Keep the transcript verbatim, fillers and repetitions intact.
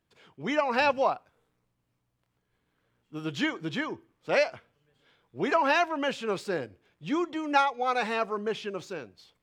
We don't have what? The, the Jew, the Jew, say it. We don't have remission of sin. You do not want to have remission of sins.